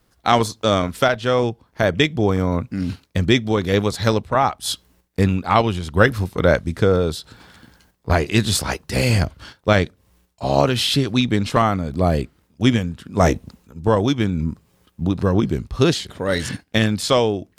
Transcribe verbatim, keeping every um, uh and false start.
I was um, Fat Joe had Big Boy on, mm. and Big Boy gave us hella props, and I was just grateful for that because, like, it's just like, damn, like all the shit we've been trying to like, we've been like, bro, we've been, we, bro, we've been pushing crazy, and so